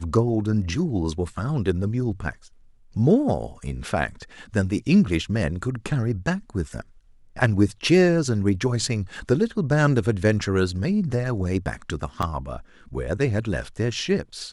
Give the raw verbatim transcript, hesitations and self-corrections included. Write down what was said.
of gold and jewels were found in the mule packs, more, in fact, than the English men could carry back with them. And with cheers and rejoicing, the little band of adventurers made their way back to the harbour, where they had left their ships.